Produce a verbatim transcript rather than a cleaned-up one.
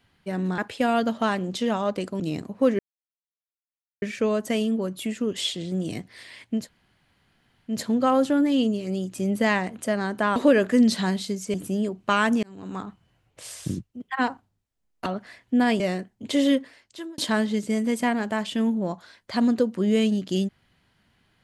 呀嘛，P R 的话，你至少要得工年，或者是说在英国居住十年。你从你从高中那一年，你已经在加拿大或者更长时间，已经有八年了嘛？嗯那那也就是这么长时间在加拿大生活，他们都不愿意给